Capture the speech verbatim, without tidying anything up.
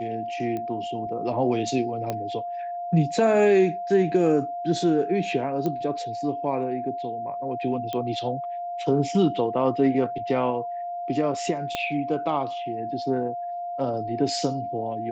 去读书的，然后我也是问他们说，你在这个就是因为雪兰莪是比较城市化的一个州嘛，那我就问他说，你从城市走到这个比较比较乡区的大学，就是呃你的生活有